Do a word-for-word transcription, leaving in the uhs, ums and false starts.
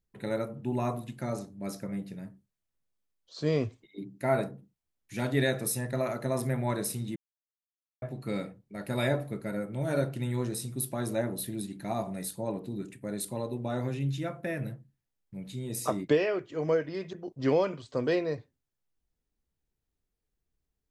porque ela era do lado de casa, basicamente, né? Sim. E, cara, já direto, assim, aquela, aquelas memórias, assim, de época, naquela época, cara, não era que nem hoje, assim, que os pais levam os filhos de carro na escola, tudo. Tipo, era a escola do bairro, a gente ia a pé, né? Não tinha A esse. pé, a maioria de, bu- de ônibus também, né?